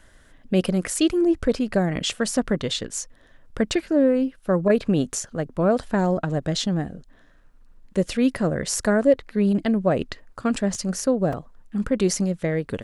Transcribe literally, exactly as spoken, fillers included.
Make an exceedingly pretty garnish for supper dishes, particularly for white meats like boiled fowl à la béchamel. The three colours, scarlet, green and white, contrasting so well and producing a very good